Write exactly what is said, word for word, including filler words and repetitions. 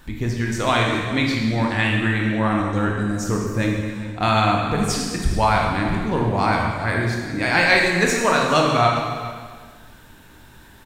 because you're just, oh, it makes you more angry, more on alert, and that sort of thing. Uh, but it's just, it's wild, man. People are wild. I just, I, I, and this is what I love about